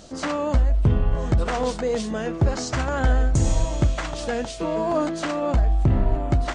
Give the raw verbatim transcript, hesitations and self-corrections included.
Darauf eben ein Festhalten. Dein Foto